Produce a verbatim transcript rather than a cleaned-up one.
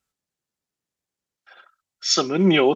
什么牛